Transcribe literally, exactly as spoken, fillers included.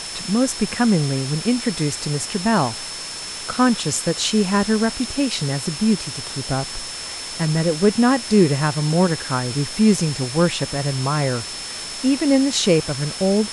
most becomingly when introduced to Mister Bell, conscious that she had her reputation as a beauty to keep up, and that it would not do to have a Mordecai refusing to worship and admire, even in the shape of an old